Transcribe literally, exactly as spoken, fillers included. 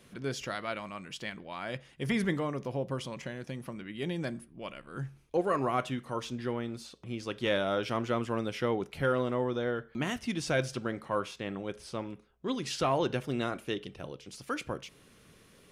this tribe, I don't understand why. If he's been going with the whole personal trainer thing from the beginning, then whatever. Over on Raw two, Carson joins. He's like, yeah, Jam Jam's running the show with Carolyn over there. Matthew decides to bring Carson in with some really solid, definitely not fake intelligence. The first part's